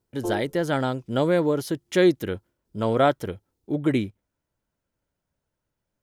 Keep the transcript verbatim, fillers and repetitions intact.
जायत्या जाणांक नवें वर्स चैत्र, नवरात्र, उगडी